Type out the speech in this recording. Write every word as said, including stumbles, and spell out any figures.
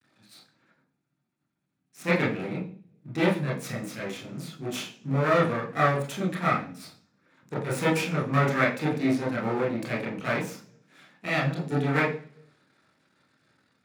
Secondly, definite sensations, which, moreover, are of two kinds: the perception of motor activities that have already taken place, and the direct